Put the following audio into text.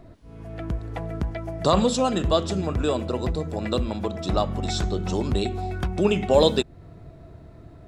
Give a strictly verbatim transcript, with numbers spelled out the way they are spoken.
धर्मशाला निर्वाचन मंडली अंतर्गत पंद्रह नंबर जिला परिषद जोन रे पुणी बल